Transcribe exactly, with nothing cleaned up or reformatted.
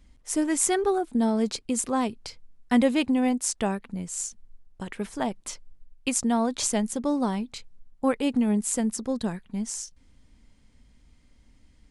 So the symbol of knowledge is light, and of ignorance darkness. But reflect, is knowledge sensible light, or ignorance sensible darkness?